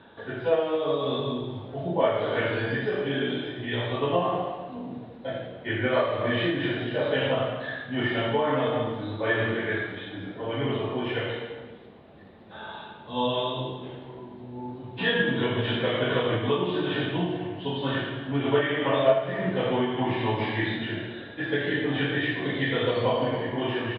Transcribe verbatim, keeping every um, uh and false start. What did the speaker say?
Це покупается, конечно, рецепт и автодома, и оператор лечения. Сейчас, конечно, не очень актуально, из-за военных из-за коронавируса, прочее. Кемпинга, значит, как таковых, белорусы, значит, ну, собственно, значит, мы говорим про один, который точно уже есть, значит, есть какие-то, значит, еще какие-то там попытки и прочее.